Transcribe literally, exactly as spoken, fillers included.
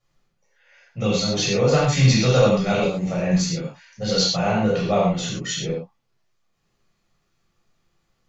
Dels negociadors han fins i tot abandonat la conferència, desesperant de trobar una solució.